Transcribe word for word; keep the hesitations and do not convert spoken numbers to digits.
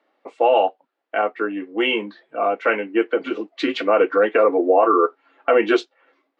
a fall after you've weaned, uh, trying to get them to teach them how to drink out of a waterer. I mean, just